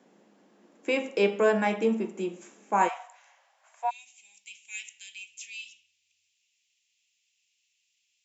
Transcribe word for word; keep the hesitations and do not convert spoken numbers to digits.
fifth April nineteen fifty-five, four forty-five thirty-three